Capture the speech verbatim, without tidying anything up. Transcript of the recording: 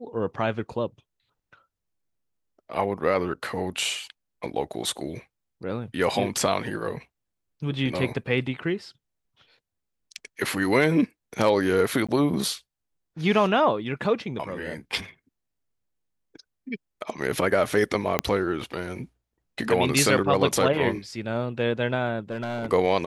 or a private club? I would rather coach a local school, Really? your You hometown hero. would you take No, the pay decrease? if we win, hell yeah. If we lose, You don't know. You're coaching the I program. mean, I mean, if I got faith in my players, man, could I go on mean, the these are Cinderella public type run. players, you know. They're they're not they're We'll not go on